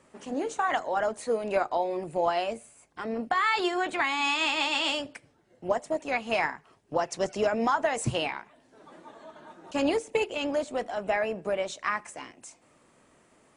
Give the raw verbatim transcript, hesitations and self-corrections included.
Can you try to auto-tune your own voice? I'm gonna buy you a drink. What's with your hair? What's with your mother's hair? Can you speak English with a very British accent?